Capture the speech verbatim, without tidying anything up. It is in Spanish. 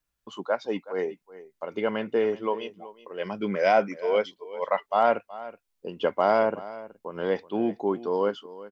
su casa y pues prácticamente es lo mismo, problemas de humedad y todo eso, todo raspar, enchapar, poner estuco y todo eso.